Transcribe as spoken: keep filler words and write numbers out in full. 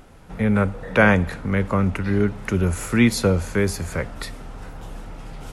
in a tank may contribute to the free surface effect.